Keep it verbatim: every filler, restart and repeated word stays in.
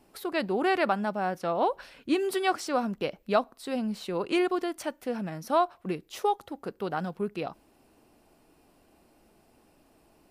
속의 노래를 만나봐야죠. 임준혁 씨와 함께 역주행쇼 일보드 차트 하면서 우리 추억 토크 또 나눠볼게요.